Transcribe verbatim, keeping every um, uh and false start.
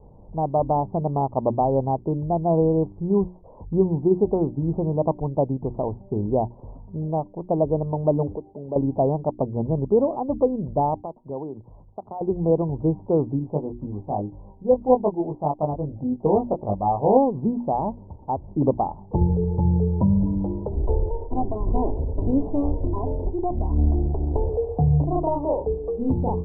nababasa ng mga kababayan natin na nare-refuse yung visitor visa nila papunta dito sa Australia. Naku, talaga namang malungkot pong balita yan kapag ganyan. Pero ano ba yung dapat gawin sakaling merong visitor visa refusal? Yan po ang pag-uusapan natin dito sa trabaho, visa at iba pa. Trabaho, visa at iba pa. Trabaho, visa